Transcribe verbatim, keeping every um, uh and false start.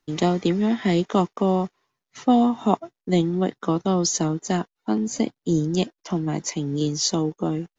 研究點樣喺各個科學領域嗰度搜集、分析、演繹同埋呈現數據